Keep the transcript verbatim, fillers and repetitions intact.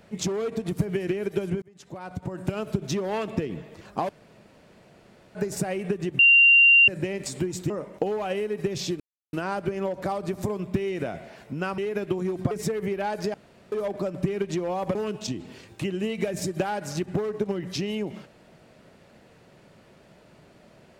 vinte e oito de fevereiro de dois mil e vinte e quatro, portanto, de ontem, a de saída de excedentes do exterior ou a ele destinado em local de fronteira, na beira do Rio Paraíba, servirá de apoio ao canteiro de obra ponte que liga as cidades de Porto Murtinho,